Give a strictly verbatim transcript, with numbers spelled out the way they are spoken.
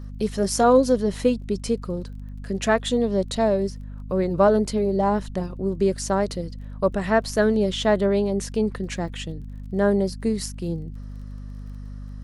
If the soles of the feet be tickled, contraction of the toes or involuntary laughter will be excited, or perhaps only a shuddering and skin contraction, known as goose skin.